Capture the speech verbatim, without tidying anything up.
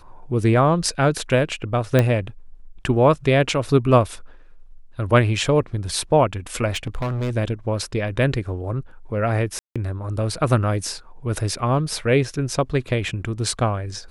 with the arms outstretched above the head, toward the edge of the bluff, and when he showed me the spot it flashed upon me that it was the identical one where I had seen him on those other nights, with his arms raised in supplication to the skies.